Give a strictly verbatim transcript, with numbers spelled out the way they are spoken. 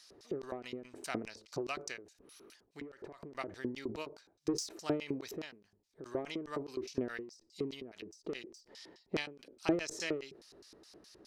Iranian Feminist Collective. We are talking about her new book, This Flame Within, Iranian Revolutionaries in the United States. And I S A